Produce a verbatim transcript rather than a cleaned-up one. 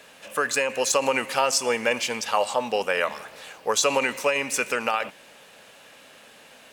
For example, someone who constantly mentions how humble they are, or someone who claims that they're not